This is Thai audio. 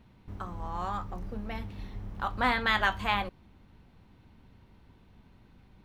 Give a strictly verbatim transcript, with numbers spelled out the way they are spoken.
อ๋ออ๋อคุณแม่อ๋อมามารับแทน